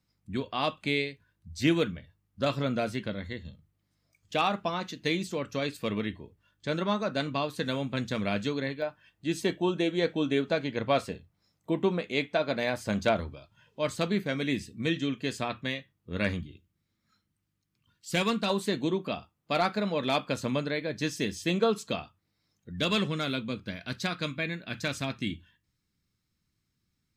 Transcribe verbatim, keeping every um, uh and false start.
जो आपके जीवन में दखल अंदाजी कर रहे हैं। चार, पांच, तेईस और चौबीस फरवरी को चंद्रमा का धन भाव से नवम पंचम राजयोग रहेगा, जिससे कुल देवी या कुल देवता की कृपा से कुटुंब में एकता का नया संचार होगा और सभी फैमिलीज मिलजुल के साथ में रहेंगी। सेवंथ हाउस से गुरु का पराक्रम और लाभ का संबंध रहेगा, जिससे सिंगल्स का डबल होना लगभग तय। अच्छा कंपेनियन, अच्छा साथी